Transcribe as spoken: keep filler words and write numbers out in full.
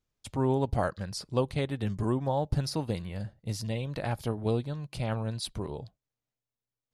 Sproul Apartments, located in Broomall, Pennsylvania, is named after William Cameron Sproul.